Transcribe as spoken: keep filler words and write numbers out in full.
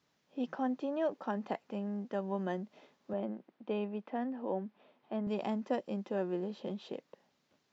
he continued contacting the woman when they returned home and they entered into A relationship